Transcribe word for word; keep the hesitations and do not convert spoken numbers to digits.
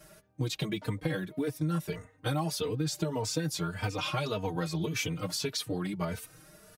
which can be compared with nothing. And also, this thermal sensor has a high-level resolution of six forty by